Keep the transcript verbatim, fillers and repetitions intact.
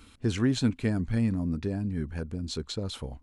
His recent campaign on the Danube had been successful.